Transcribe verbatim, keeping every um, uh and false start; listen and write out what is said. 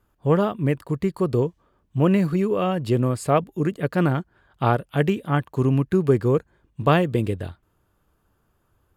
ᱦᱚᱲᱟᱜ ᱢᱮᱫᱠᱩᱴᱤ ᱠᱚᱫᱚ ᱢᱚᱱᱮ ᱦᱩᱭᱩᱜᱼᱟ ᱡᱮᱱᱚ ᱥᱟᱵ ᱩᱨᱤᱡ ᱟᱠᱟᱱᱟ ᱟᱨ ᱟᱹᱰᱤ ᱟᱸᱴ ᱠᱩᱨᱩᱢᱩᱴᱩ ᱵᱮᱜᱚᱨ ᱵᱟᱭ ᱵᱮᱸᱜᱮᱫᱟ ᱾